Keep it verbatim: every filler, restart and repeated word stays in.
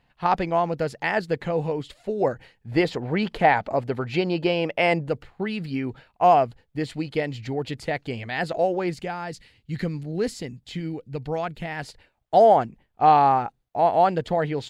hopping on with us as the co-host for this recap of the Virginia game and the preview of this weekend's Georgia Tech game. As always, guys, you can listen to the broadcast on uh, on the Tar Heels